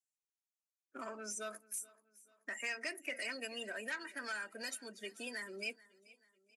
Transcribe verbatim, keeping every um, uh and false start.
اه بالظبط. لا، هي بجد كانت ايام جميله، اي نعم احنا ما كناش مدركين اهميه